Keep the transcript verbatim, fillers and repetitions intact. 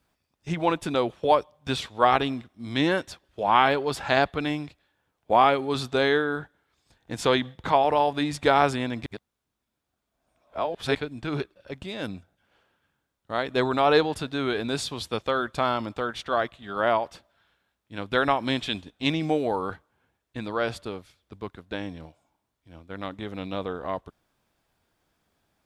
he wanted to know what this writing meant, why it was happening, why it was there. And so he called all these guys in and oh, they couldn't do it again. Right? They were not able to do it. And this was the third time, and third strike, you're out. You know, they're not mentioned anymore in the rest of the book of Daniel. You know, they're not given another opportunity.